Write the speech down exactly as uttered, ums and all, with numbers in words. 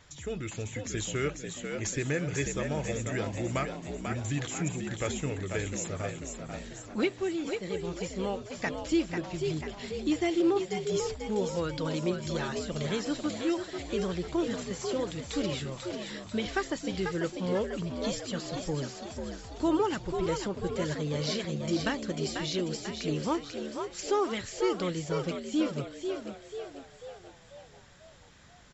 de son successeur et s'est même récemment rendu à Goma, une ville sous occupation rebelle. Sarah. Oui, police, ces rebondissements captivent le public. Ils alimentent des discours dans les médias, sur les réseaux sociaux et dans les conversations de tous les jours. Mais face à ces développements, une question se pose. Comment la population peut-elle réagir et débattre des sujets aussi clivants sans verser dans les invectives ?